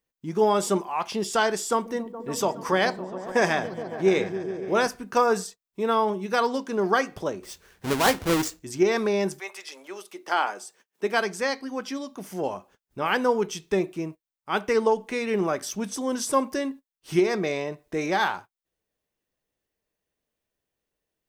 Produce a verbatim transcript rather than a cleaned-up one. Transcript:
You go on some auction site or something, and it's all crap? Yeah. Well, that's because, you know, you gotta look in the right place. And the right place is Yeah Man's Vintage and Used Guitars. They got exactly what you're looking for. Now, I know what you're thinking. Aren't they located in, like, Switzerland or something? Yeah, man, they are.